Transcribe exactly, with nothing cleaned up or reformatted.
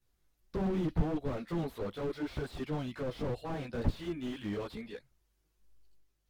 动力博物馆众所周知是其中一个受欢迎的悉尼旅游景点。